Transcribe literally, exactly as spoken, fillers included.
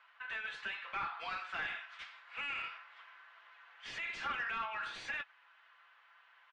do is think about one thing. Hmm. six hundred dollars a seven.